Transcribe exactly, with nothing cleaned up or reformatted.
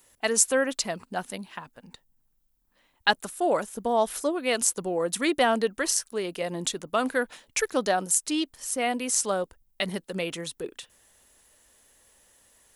At his third attempt, nothing happened. At the fourth, the ball flew against the boards, rebounded briskly again into the bunker, trickled down the steep, sandy slope, and hit the Major's boot.